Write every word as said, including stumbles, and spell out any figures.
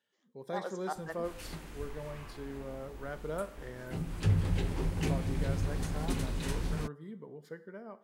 Well, thanks for listening, fun. folks. We're going to uh, wrap it up and talk to you guys next time. I'm sure it's been a review, but we'll figure it out.